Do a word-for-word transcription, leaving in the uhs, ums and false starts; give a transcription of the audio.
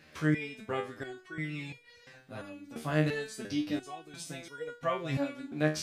Prix, the Bradford Grand Prix, um, the finance, the deacons, all those things. We're going to probably have next